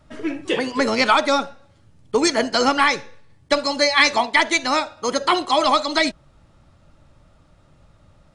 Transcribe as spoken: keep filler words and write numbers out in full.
Mày, mày còn nghe rõ chưa? Tôi quyết định từ hôm nay trong công ty ai còn cá chết nữa tôi sẽ tống cổ ra khỏi công ty.